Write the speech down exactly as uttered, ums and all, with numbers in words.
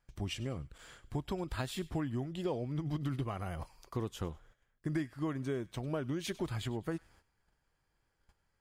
보시면 보통은 다시 볼 용기가 없는 분들도 많아요. 그렇죠. 근데 그걸 이제 정말 눈 씻고 다시 보면